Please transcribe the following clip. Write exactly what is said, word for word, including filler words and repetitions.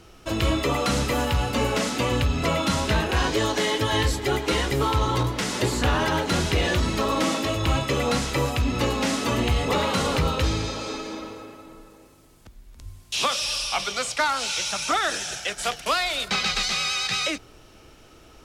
Up in the sky, it's a bird, it's a plane.